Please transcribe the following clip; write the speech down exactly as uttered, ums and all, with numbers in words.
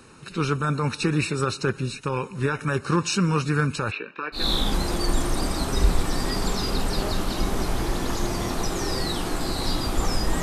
którzy będą chcieli się zaszczepić, to w jak najkrótszym możliwym czasie. Tak?